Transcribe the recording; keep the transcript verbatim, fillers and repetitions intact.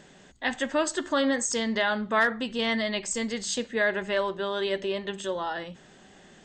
After post-deployment stand-down, Barb began an extended shipyard availability at the end of July.